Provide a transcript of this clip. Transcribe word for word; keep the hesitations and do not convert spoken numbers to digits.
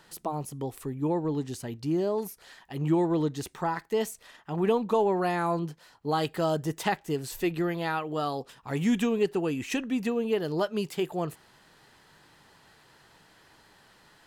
responsible for your religious ideals and your religious practice, and we don't go around like uh, detectives figuring out, well, are you doing it the way you should be doing it, and let me take one.